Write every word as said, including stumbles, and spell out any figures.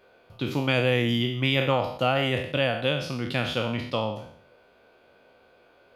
Du får med dig mer data i ett bräde som du kanske har nytta av